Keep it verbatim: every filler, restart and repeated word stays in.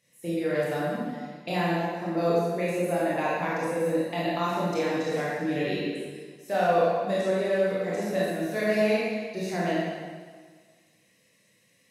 saviorism and promotes racism and bad practices and, and often damages our communities. So majority of participants in the survey determined